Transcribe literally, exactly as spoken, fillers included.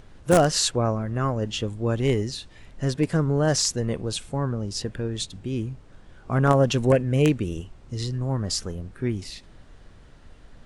Thus, while our knowledge of what is has become less than it was formerly supposed to be, our knowledge of what may be is enormously increased.